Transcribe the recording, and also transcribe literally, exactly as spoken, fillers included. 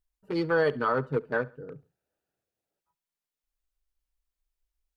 Favorite Naruto character?